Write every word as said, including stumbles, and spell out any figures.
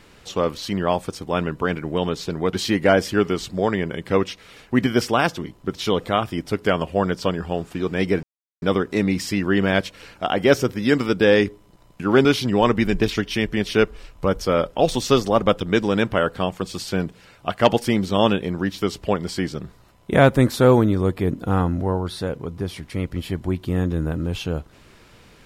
So I have senior offensive lineman Brandon Wilmison. What to see you guys here this morning. And, and, Coach, we did this last week, but Chillicothe, you took down the Hornets on your home field. Now you get another M E C rematch. Uh, I guess at the end of the day, you're in this and you want to be in the district championship, but uh, also says a lot about the Midland Empire Conference to send a couple teams on and, and reach this point in the season. Yeah, I think so when you look at um, where we're set with district championship weekend and that M S H A